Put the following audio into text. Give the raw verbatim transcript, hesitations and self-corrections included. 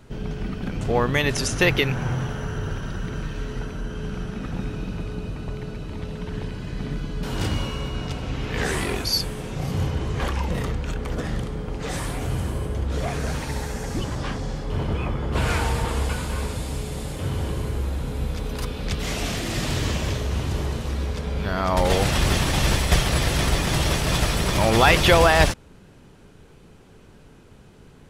Four minutes is ticking. There he is. Now, don't light your ass.